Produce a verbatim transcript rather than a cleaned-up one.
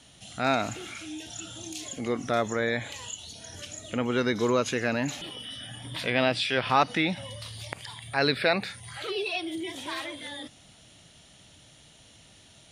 হ্যাঁ তারপরে এখানে প্রজাতির গরু আছে, এখানে এখানে আছে হাতি, এলিফ্যান্ট,